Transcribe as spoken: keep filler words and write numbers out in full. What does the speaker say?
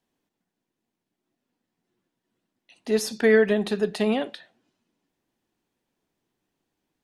It disappeared into the tent.